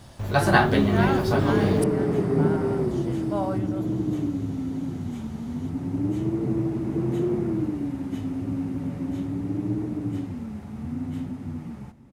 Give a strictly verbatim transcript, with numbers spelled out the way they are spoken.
ลักษณะเป็นยังไงครับสร้อยคอแหวน